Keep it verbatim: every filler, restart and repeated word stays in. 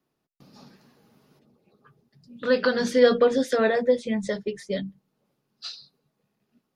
Reconocido por sus obras de ciencia ficción.